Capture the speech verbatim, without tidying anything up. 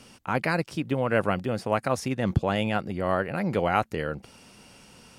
I got to keep doing whatever I'm doing. So, like, I'll see them playing out in the yard, and I can go out there and